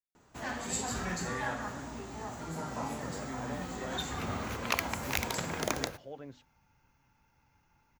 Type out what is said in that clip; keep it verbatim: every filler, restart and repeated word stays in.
Holding